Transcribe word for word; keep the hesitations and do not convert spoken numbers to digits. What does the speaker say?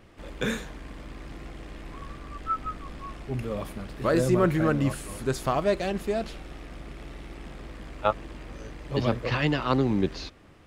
Unbewaffnet. Ich Weiß jemand, wie man die, das Fahrwerk einfährt? Ja. Ich habe keine Ahnung mit